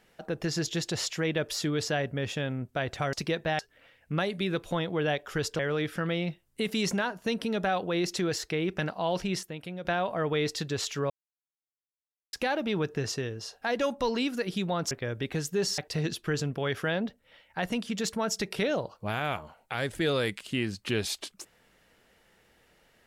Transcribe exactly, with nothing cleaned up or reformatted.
that this is just a straight up suicide mission by Tar to get back might be the point where that crystal clearly for me. If he's not thinking about ways to escape and all he's thinking about are ways to destroy, it's gotta be what this is. I don't believe that he wants to, because this to his prison boyfriend. I think he just wants to kill. Wow. I feel like he's just